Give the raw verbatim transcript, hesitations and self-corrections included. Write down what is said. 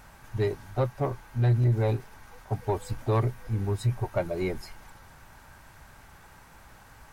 de doctor Leslie Bell, compositor y músico canadiense.